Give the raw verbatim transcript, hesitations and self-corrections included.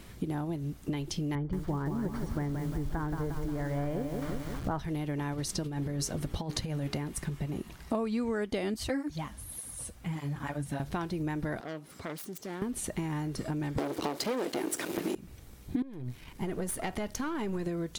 You know, in nineteen ninety-one, which was when we founded D R A, while Hernando and I were still members of the Paul Taylor Dance Company. Oh, you were a dancer? Yes. And I was a founding member of Parsons Dance and a member of the Paul Taylor Dance Company. Hmm. And it was at that time where there were